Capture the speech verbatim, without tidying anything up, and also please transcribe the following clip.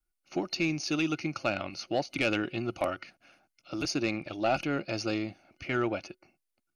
Fourteen silly-looking clowns waltzed together in the park, eliciting laughter as they pirouetted.